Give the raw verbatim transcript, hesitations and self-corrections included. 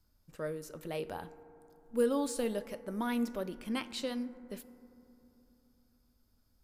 throes of labour. We'll also look at the mind-body connection, the